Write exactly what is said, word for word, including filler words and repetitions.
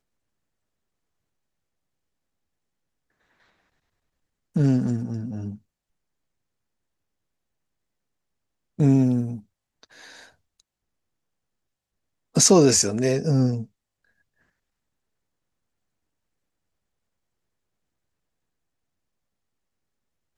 うんうんうんうん。うん。そうですよね。うん。